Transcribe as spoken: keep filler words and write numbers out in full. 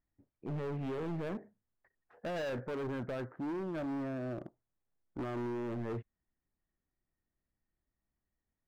Em regiões, né? É, por exemplo, aqui na minha, na minha